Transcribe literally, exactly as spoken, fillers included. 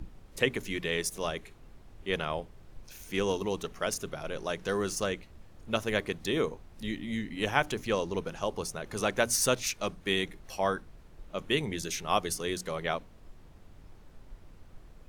take a few days to like, you know, feel a little depressed about it. Like there was like nothing I could do. You you, you have to feel a little bit helpless in that, because like that's such a big part of being a musician, obviously, is going out